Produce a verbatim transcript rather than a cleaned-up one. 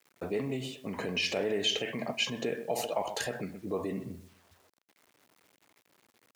wendig und können steile Streckenabschnitte, oft auch Treppen, überwinden.